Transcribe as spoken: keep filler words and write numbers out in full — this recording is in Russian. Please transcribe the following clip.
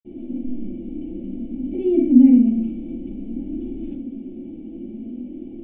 Привет, сударыня.